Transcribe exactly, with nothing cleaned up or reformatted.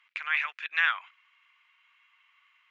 Can I help it now?